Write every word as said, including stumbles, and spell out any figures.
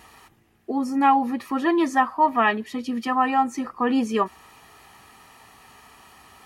Uznał wytworzenie zachowań przeciwdziałających kolizjom